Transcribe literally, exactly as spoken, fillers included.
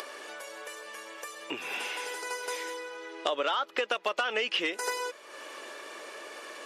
अब रात के तो पता नहीं खे,